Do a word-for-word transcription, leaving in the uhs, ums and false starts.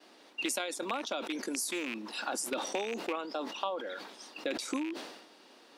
Besides the matcha being consumed as the whole ground-up powder, there are two